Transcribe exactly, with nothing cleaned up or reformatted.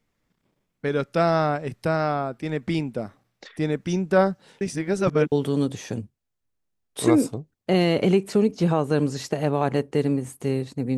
Pero está, está, tiene pinta. Tiene pinta. Se casa böyle olduğunu düşün. Tüm Nasıl? e, elektronik cihazlarımız işte ev aletlerimizdir, ne bileyim